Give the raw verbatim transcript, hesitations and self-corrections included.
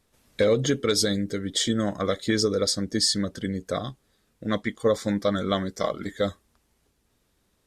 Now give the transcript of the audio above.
È oggi presente vicino alla chiesa della Santissima Trinità una piccola fontanella metallica.